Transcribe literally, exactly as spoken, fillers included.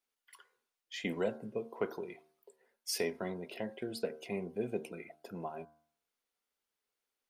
She read the book quickly, savoring the characters that came vividly to mind.